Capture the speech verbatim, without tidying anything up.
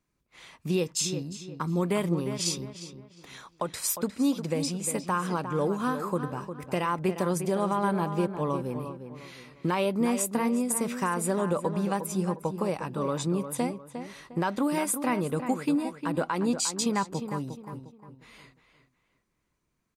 Větší a modernější. Od vstupních dveří se táhla dlouhá chodba, která byt rozdělovala na dvě poloviny. Na jedné straně se vcházelo do obývacího pokoje a do ložnice, na druhé straně do kuchyně a do Aniččina pokojíku.